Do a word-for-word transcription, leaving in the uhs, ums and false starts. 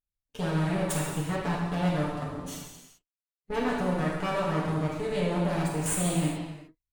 ja räjähti hätä ja ehdottomuus. Nämä tunteet kadonneet hyvin nopeasti siihen,